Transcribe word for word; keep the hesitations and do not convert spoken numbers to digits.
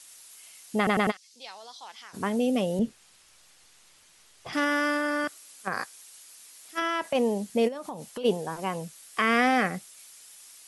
นะนะเดี๋ยวเราขอถามบ้างได้ไหมถ้าถ้าเป็นในเรื่องของกลิ่นแล้วกัน อ่า